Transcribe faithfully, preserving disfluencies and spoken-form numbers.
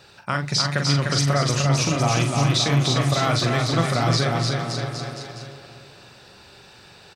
Anche se cammino per strada o sono sull'iPhone, sento una frase, leggo una frase